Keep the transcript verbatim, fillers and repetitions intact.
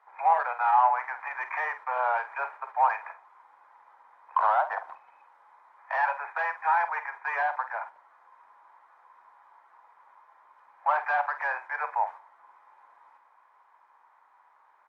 Florida now. We can see the Cape uh, just the point. Roger. And at the same time, we can see Africa. West Africa is beautiful.